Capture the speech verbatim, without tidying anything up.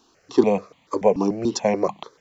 more about my me time ah